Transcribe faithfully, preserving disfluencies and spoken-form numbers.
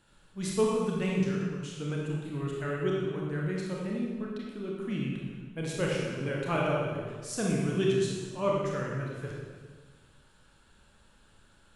We spoke of the danger which the mental cures carry with them when they are based on any particular creed, and especially when they are tied up with a semi-religious, arbitrary metaphysic.